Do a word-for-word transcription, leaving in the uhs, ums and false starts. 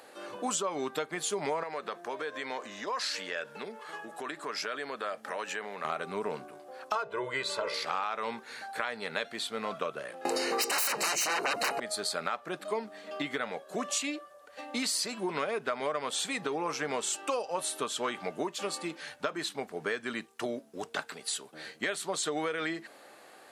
Uz ovu utakmicu moramo da pobedimo još jednu ukoliko želimo da prođemo u narednu rundu. A drugi sa žarom krajnje nepismeno dodaje: Šta se tiče utakmice sa Napretkom, igramo kući i sigurno je da moramo svi da uložimo sto posto svojih mogućnosti da bismo pobedili tu utakmicu. Jer smo se uverili